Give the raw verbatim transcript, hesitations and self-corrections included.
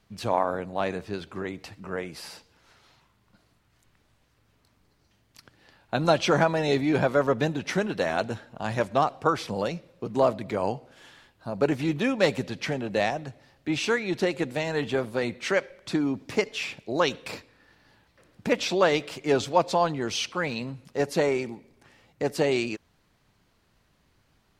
are in light of his great grace. I'm not sure how many of you have ever been to Trinidad. I have not personally, would love to go. Uh, but if you do make it to Trinidad, be sure you take advantage of a trip to Pitch Lake. Pitch Lake is what's on your screen. It's a, it's a